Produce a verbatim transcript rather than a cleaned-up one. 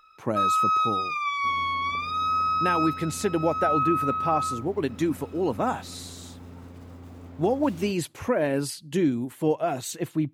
Prayers for Paul. Now we've considered what that will do for the pastors. What will it do for all of us? What would these prayers do for us if we